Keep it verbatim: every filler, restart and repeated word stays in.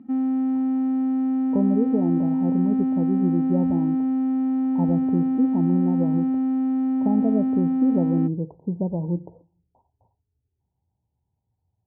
Omu Uganda harimu ebika bibiri by'abantu, Abatuusi hamwe n'Abahutu, kandi Abatuusi baboneire kukiza Abahutu.